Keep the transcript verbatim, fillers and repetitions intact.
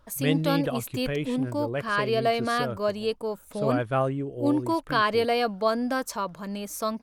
Washington स्थित उनको कार्यालयमा गरिएको फोन उनको कार्यालय बन्द छ भन्ने सङ्केत